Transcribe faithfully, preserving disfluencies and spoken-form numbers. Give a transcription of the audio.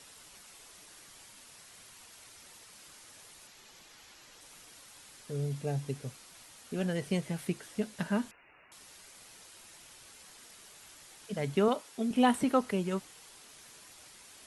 Es un clásico. Y bueno, de ciencia ficción. Ajá. Mira, yo, un clásico que yo